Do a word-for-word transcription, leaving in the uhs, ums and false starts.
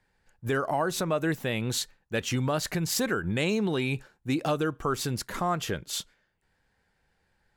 There are some other things that you must consider, namely the other person's conscience.